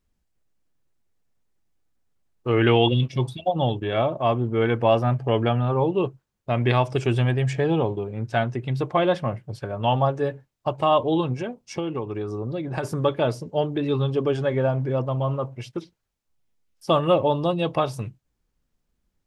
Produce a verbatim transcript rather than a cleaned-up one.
Öyle olan çok zaman oldu ya. Abi böyle bazen problemler oldu. Ben bir hafta çözemediğim şeyler oldu. İnternette kimse paylaşmamış mesela. Normalde hata olunca şöyle olur yazılımda. Gidersin bakarsın on bir yıl önce başına gelen bir adam anlatmıştır. Sonra ondan yaparsın.